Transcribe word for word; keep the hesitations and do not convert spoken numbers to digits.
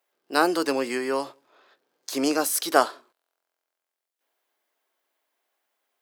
何度でも言うよ。君が好きだ。